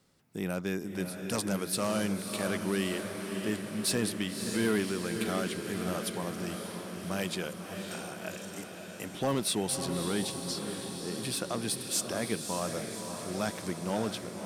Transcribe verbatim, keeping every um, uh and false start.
You know, there, there doesn't have its own category. There seems to be very little encouragement, even though it's one of the major uh, employment sources in the regions. It just, I'm just staggered by the lack of acknowledgement